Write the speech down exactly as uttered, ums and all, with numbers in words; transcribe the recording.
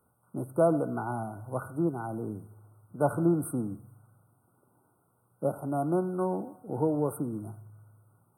نتكلم معاه، واخدين عليه، داخلين فيه، احنا منه وهو فينا.